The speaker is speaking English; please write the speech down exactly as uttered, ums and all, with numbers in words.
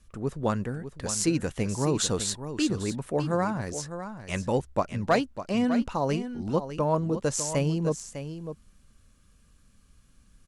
with wonder with to wonder, see the thing grow so speedily before her eyes. Before her eyes. And both Button Bright and, and Polly and looked on with the same, the same